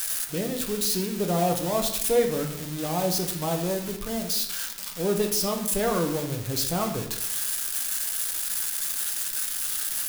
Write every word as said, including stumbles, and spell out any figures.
Then it would seem that I have lost favor in the eyes of my lord the prince, or that some fairer woman has found it.